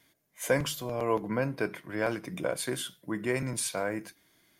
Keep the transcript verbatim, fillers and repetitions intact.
Thanks to our augmented reality glasses, we gain insight